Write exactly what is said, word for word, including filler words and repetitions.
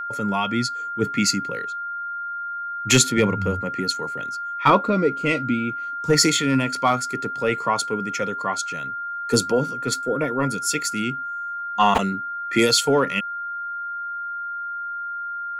in lobbies with P C players just to be able to play with my P S four friends. How come it can't be PlayStation and Xbox get to play crossplay with each other cross-gen? Because both because Fortnite runs at sixty on P S four and